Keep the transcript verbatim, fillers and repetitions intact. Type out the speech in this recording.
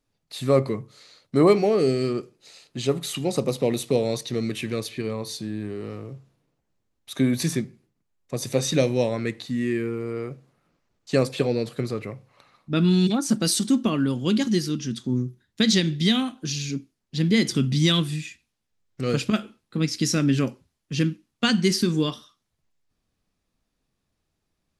T'y vas, quoi. Mais ouais, moi, euh, j'avoue que souvent, ça passe par le sport, hein, ce qui m'a motivé, inspiré, hein, c'est... euh, Parce que, tu sais, c'est... Enfin, c'est facile à voir un mec qui est, euh, qui est inspirant dans un truc comme ça, tu vois. Bah moi, ça passe surtout par le regard des autres, je trouve. En fait, j'aime bien, je, j'aime bien être bien vu. Enfin, je Ouais. sais pas comment expliquer ça, mais genre, j'aime pas décevoir.